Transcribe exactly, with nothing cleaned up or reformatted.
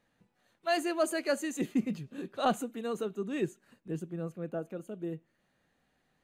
Mas e você que assiste esse vídeo? Qual a sua opinião sobre tudo isso? Deixa sua opinião nos comentários, quero saber.